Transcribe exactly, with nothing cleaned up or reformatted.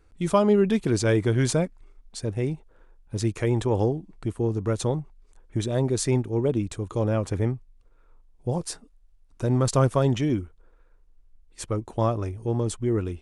"You find me ridiculous, eh, Cahusac?" said he, as he came to a halt before the Breton, whose anger seemed already to have gone out of him. "What, then, must I find you?" He spoke quietly, almost wearily,